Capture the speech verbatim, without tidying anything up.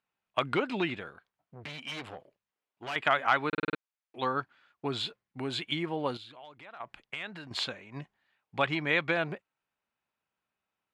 a good leader be evil. Like I, I was, Hitler was was evil as all get up and insane, but he may have been